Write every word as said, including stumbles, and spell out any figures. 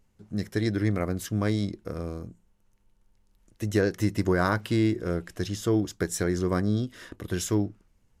některé druhy mravenců mají uh, ty, děl, ty, ty vojáky, uh, kteří jsou specializovaní, protože jsou